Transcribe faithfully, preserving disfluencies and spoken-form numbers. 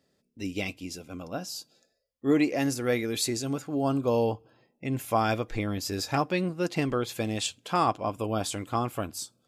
the Yankees of M L S. Rudy ends the regular season with one goal in five appearances, helping the Timbers finish top of the Western Conference.